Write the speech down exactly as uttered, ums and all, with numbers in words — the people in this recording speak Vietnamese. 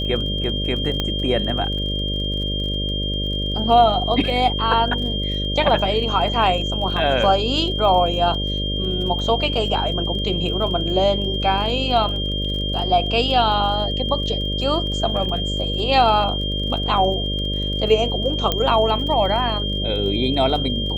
kiếm kiếm kiếm thêm chút tiền em ạ. Ờ, ok anh. Chắc là phải đi hỏi thầy xong rồi học ờ. phí rồi uh, một số cái cây gậy mình cũng tìm hiểu rồi mình lên cái um, gọi là cái uh, cái budget trước xong rồi mình sẽ uh, bắt đầu. Tại vì em cũng muốn thử lâu lắm rồi đó anh. Ừ, Yên nói là mình cũng